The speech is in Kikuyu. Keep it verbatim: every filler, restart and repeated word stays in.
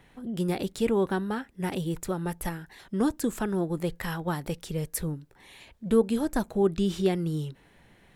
nginya ikirugama na igitua mata, no Tufa no gutheka wathekire tu. Ndungihota kundihia ni.